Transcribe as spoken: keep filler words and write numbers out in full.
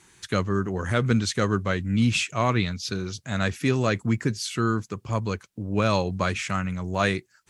discovered or have been discovered by niche audiences. And I feel like we could serve the public well by shining a light